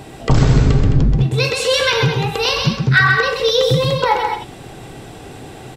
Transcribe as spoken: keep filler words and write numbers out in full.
पिछले छह महीने से आपने फीस नहीं भरी।